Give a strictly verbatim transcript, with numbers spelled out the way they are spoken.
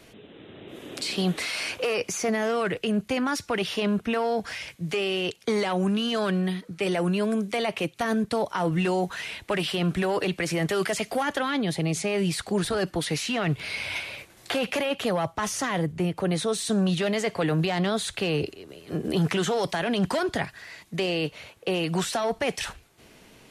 Sí. Eh, senador, en temas, por ejemplo, de la unión, de la unión de la que tanto habló, por ejemplo, el presidente Duque hace cuatro años en ese discurso de posesión, ¿qué cree que va a pasar de, con esos millones de colombianos que incluso votaron en contra de eh, Gustavo Petro?